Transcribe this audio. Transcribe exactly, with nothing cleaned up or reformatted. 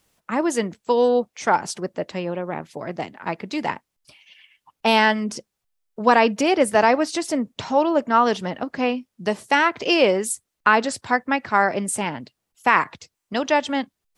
I was in full trust with the Toyota RAV four that I could do that. And what I did is that I was just in total acknowledgement. Okay, the fact is I just parked my car in sand. Fact, no judgment,